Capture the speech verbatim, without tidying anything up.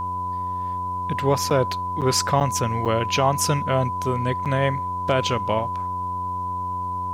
It was at Wisconsin where Johnson earned the nickname Badger Bob.